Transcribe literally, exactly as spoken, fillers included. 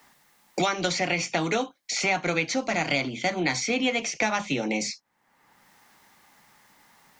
Cuando se restauró, se aprovechó para realizar una serie de excavaciones.